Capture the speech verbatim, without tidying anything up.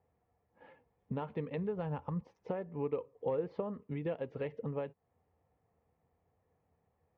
Nach dem Ende seiner Amtszeit wurde Olsson wieder als Rechtsanwalt